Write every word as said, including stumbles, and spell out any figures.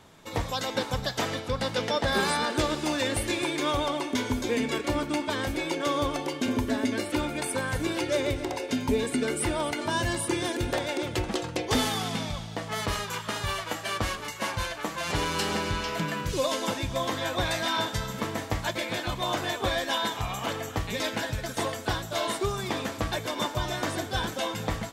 Para dejarte a cuestiones de poder. Es tu destino, que marcó tu camino. La canción que saliré es canción para siempre. ¡Oh! Como dijo mi abuela, aquí que no come vuela. Y el planeta son tantos, uy, hay como pueden ser tantos.